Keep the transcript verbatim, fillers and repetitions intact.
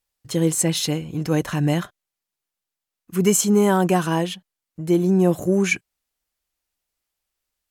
Tirez le sachet, il doit être amer. Vous dessinez un garage, des lignes rouges.